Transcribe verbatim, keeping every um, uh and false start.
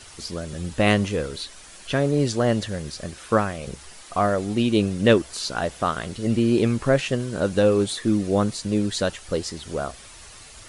and banjos, Chinese lanterns, and frying are leading notes, I find, in the impression of those who once knew such places well.